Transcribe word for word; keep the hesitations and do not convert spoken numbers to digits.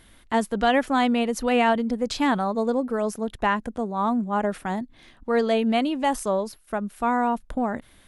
As the butterfly made its way out into the channel, the little girls looked back at the long waterfront, where lay many vessels from far-off port.